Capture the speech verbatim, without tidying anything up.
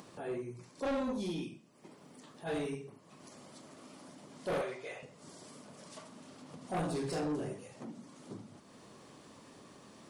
係公義係對嘅，按照真理嘅。